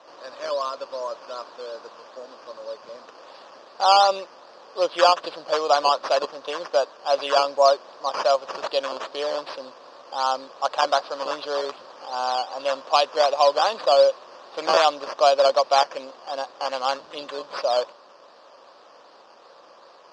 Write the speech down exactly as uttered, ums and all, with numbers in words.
And how are the vibes after the performance on the weekend? Um, look, you ask different people, they might say different things, but as a young bloke myself, it's just getting experience. And um, I came back from an injury uh, and then played throughout the whole game. So for me, I'm just glad that I got back and, and, and I'm uninjured. So